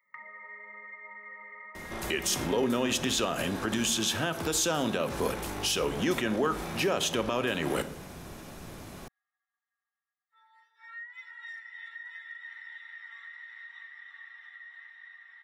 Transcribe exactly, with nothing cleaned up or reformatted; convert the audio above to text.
Its low-noise design produces half the sound output, so you can work just about anywhere.